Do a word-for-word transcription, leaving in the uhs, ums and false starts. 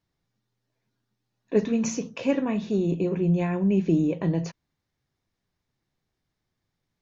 Rydw i'n sicr mai hi yw'r un iawn i fi yn y